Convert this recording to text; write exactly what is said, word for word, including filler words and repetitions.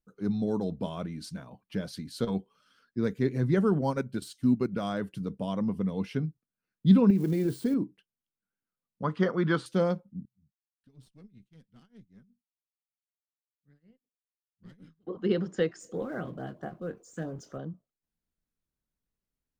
immortal bodies now, Jesse. So, like, have you ever wanted to scuba dive to the bottom of an ocean? You don't even need a suit. Why can't we just uh, go swim? You can't die again. Right? Right. We'll be able to explore all that. That would sounds fun.